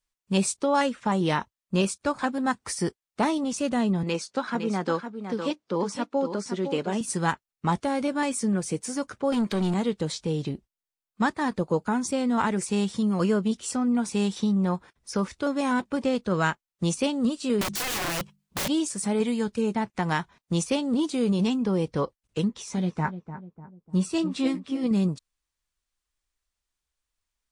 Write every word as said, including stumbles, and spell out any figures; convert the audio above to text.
ネスト Wi-Fi やネストハブ Max、だいに世代のネストハブなど、トゥヘッドをサポートするデバイスは、マターデバイスの接続ポイントになるとしている。マターと互換性のある製品及び既存の製品のソフトウェアアップデートはにせんにじゅういちねんにリリースされる予定だったが、にせんにじゅうにねんどへと延期された。にせんじゅうきゅうねん